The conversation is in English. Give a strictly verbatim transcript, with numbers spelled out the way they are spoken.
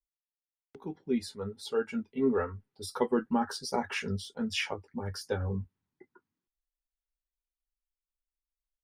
Local policeman Sergeant Ingram discovered Max's actions and shot Max down.